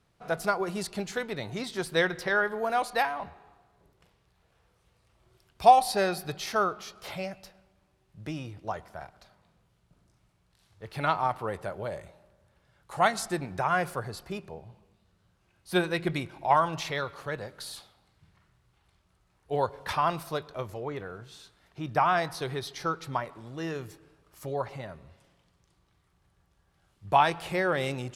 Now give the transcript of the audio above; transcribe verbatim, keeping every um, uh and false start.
That's not what he's contributing. He's just there to tear everyone else down. Paul says the church can't be like that. It cannot operate that way. Christ didn't die for his people so that they could be armchair critics or conflict avoiders. He died so his church might live for him by carrying each